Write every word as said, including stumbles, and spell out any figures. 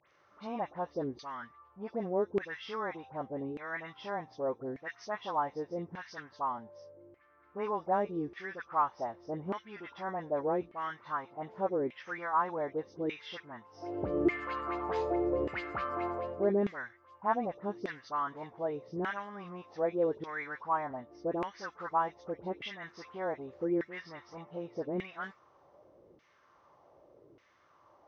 Pana Customs. You can work with a surety company or an insurance broker that specializes in customs bonds. They will guide you through the process and help you determine the right bond type and coverage for your eyewear display shipments. Remember, having a customs bond in place not only meets regulatory requirements but also provides protection and security for your business in case of any un-